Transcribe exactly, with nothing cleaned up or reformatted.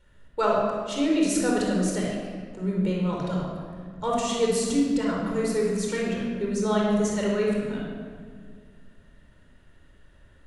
Well, she only discovered her mistake, the room being rather dark, after she had stooped down close over the stranger, who was lying with his head away from her.